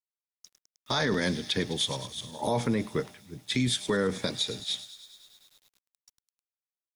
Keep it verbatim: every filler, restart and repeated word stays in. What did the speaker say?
Higher-end table saws are often equipped with T-square fences.